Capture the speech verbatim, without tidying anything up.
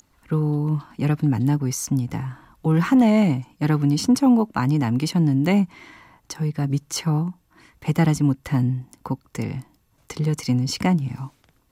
여러분 만나고 있습니다. 올 한 해 여러분이 신청곡 많이 남기셨는데 저희가 미처 배달하지 못한 곡들 들려드리는 시간이에요.